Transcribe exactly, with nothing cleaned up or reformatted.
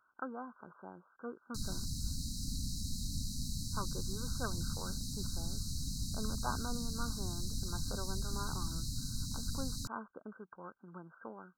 Oh yes, I says, straight from France. I'll give you a shilling for it, he says, and with that money in my hand and my fiddle under my arm, I squeezed past the entry port and went ashore.